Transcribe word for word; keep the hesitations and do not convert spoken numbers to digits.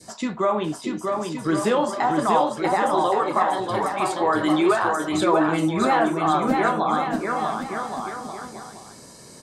Two growing, two growing. Brazil's ethanol, it has a lower carbon intensity score than U S. So when you have, when you have airline, airline, airline.